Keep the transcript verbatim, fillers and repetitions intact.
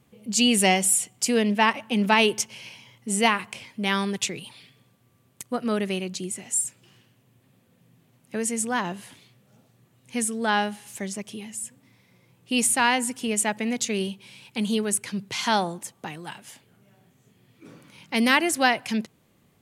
Jesus to invi- invite Zach down the tree? What motivated Jesus? It was his love, his love for Zacchaeus. He saw Zacchaeus up in the tree, and he was compelled by love. And that is what comp-